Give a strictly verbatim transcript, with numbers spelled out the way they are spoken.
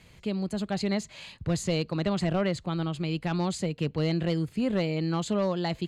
que en muchas ocasiones pues eh, cometemos errores cuando nos medicamos eh, que pueden reducir eh, no solo la eficacia